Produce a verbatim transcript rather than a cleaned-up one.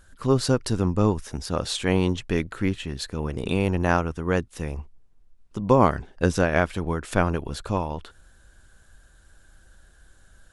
close up to them both and saw strange big creatures going in and out of the red thing. The barn, as I afterward found it was called.